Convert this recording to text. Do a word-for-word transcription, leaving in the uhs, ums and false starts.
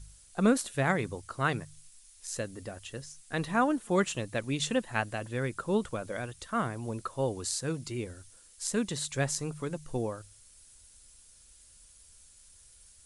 "A most variable climate," said the Duchess, "and how unfortunate that we should have had that very cold weather at a time when coal was so dear, so distressing for the poor."